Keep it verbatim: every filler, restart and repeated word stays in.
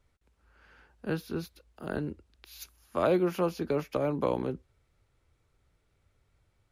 Es ist ein zweigeschossiger Steinbau mit